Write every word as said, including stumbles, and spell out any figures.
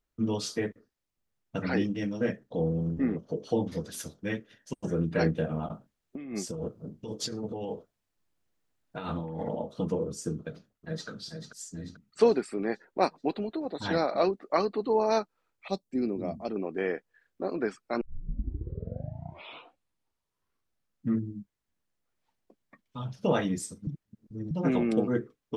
運動して、なんかはい。人間のね、こう、うん。ほ本能ですよね。外にいたはい。いみたいなのは、うん。そう、どっちもこう、あの、コントロールするみたいな、大事かもしれないですね。そうですね。まあ、もともと私はい。がアウト、アウトドア派っていうのうん。があるので、なので、あの、うん。あ、人はいいですよね。うん、なんかこう、うん、飛ぶと